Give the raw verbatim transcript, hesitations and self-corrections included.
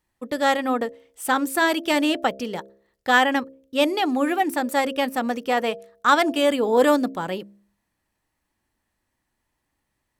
കൂട്ടുകാരനോട് സംസാരിക്കാനേ പറ്റില്ല, കാരണം എന്നെ മുഴുവൻ സംസാരിക്കാൻ സമ്മതിക്കാതെ അവൻ കേറി ഓരോന്ന് പറയും.